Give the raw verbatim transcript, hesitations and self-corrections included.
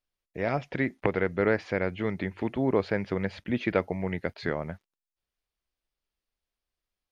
E altri potrebbero essere aggiunti in futuro senza un'esplicita comunicazione.